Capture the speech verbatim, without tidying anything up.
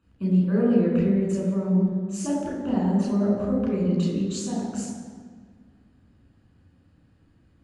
In the earlier periods of Rome, separate baths were appropriated to each sex.